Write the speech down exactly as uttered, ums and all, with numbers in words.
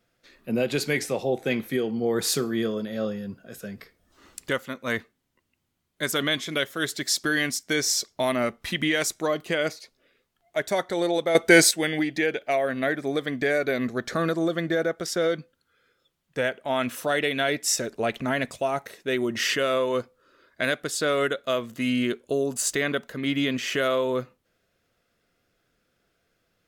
And that just makes the whole thing feel more surreal and alien, I think. Definitely. As I mentioned, I first experienced this on a P B S broadcast. I talked a little about this when we did our Night of the Living Dead and Return of the Living Dead episode. That on Friday nights at like nine o'clock, they would show an episode of the old stand-up comedian show